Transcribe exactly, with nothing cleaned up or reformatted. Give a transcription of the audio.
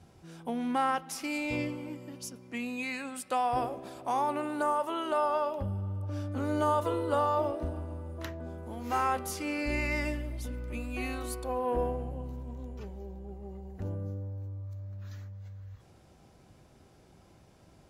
Oh, my tears have been used all on another love, another love. Oh, my tears have been used all.